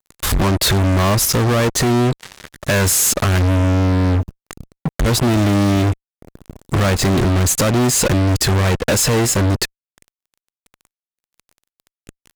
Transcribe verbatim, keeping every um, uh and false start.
want to master writing, as I'm personally writing in my studies. I need to write essays, I need to